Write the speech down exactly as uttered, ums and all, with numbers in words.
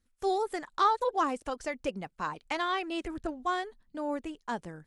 Fools and otherwise folks are dignified, and I'm neither the one nor the other.